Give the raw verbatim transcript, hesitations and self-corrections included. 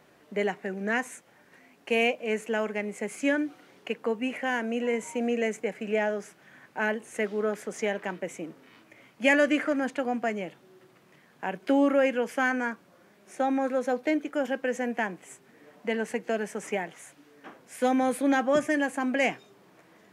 de la FEUNAS, que es la organización que cobija a miles y miles de afiliados al Seguro Social Campesino. Ya lo dijo nuestro compañero, Arturo y Rosana somos los auténticos representantes de los sectores sociales. Somos una voz en la Asamblea.